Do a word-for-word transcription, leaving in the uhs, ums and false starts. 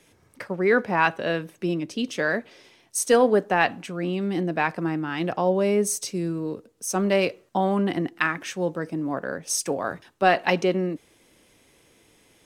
career path of being a teacher, still with that dream in the back of my mind, always to someday own an actual brick and mortar store. But I didn't